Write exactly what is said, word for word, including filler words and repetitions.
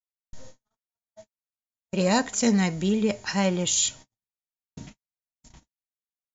реакция на билли айлиш